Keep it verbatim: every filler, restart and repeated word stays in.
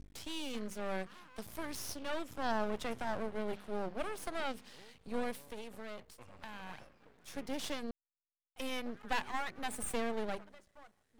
teens or the first snowfall, which I thought were really cool. What are some of your favorite uh, traditions in that aren't necessarily like